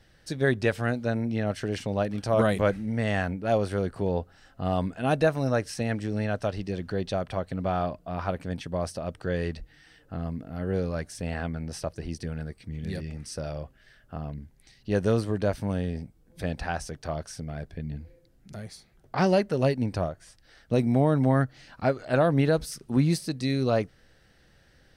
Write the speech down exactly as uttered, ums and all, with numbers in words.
It's very different than, you know, traditional lightning talk, right. but man, that was really cool. Um, and I definitely liked Sam Julian. I thought he did a great job talking about uh, how to convince your boss to upgrade. Um, I really like Sam and the stuff that he's doing in the community. Yep. And so, um, yeah, those were definitely fantastic talks in my opinion. Nice. I like the lightning talks. Like more and more, I, at our meetups, we used to do like